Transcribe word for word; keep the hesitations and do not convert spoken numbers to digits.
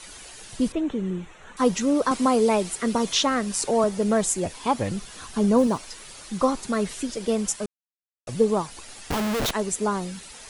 Bethinkingly, I drew up my legs, and by chance, or the mercy of heaven, I know not, got my feet against a of the rock on which I was lying,